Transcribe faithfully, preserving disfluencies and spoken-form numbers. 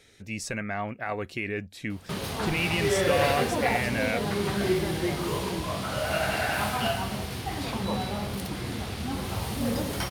A decent amount allocated to Canadian stocks and uh,